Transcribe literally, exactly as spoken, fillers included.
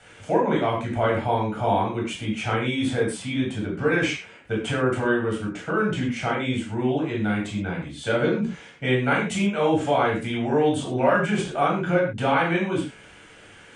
formerly occupied Hong Kong, which the Chinese had ceded to the British. The territory was returned to Chinese rule in nineteen ninety-seven. In nineteen oh five, the world's largest uncut diamond was